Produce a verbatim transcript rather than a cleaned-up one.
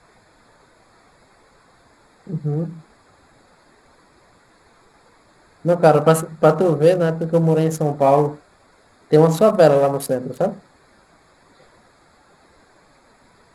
Uhum. Não, cara, pra, pra tu ver, na época que eu morei em São Paulo, tem uma favela lá no centro, sabe?